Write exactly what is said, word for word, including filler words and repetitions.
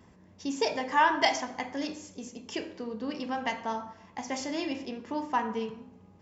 He said the current batch of athletes is equipped to do even better especially with improved funding